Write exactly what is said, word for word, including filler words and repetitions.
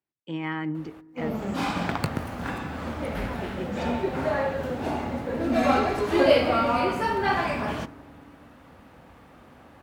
And as